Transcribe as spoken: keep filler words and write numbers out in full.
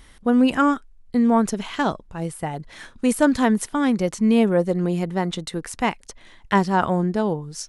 When we are in want of help, I said, we sometimes find it nearer than we had ventured to expect, at our own doors.